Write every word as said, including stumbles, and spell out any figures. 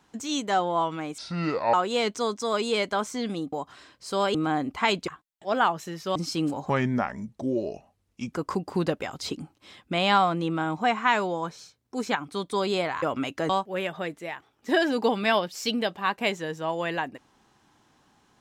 记得我每次熬夜做作业都是米国说你们太久，我老实说心我会难过，一个哭哭的表情。没有，你们会害我不想做作业啦。有每个我也会这样，就是如果没有新的 podcast 的时候我也懒得。